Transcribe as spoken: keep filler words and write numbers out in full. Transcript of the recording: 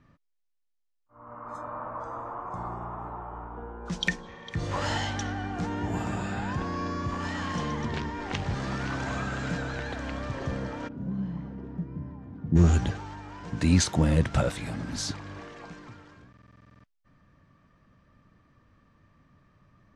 Wood, D Squared Perfumes.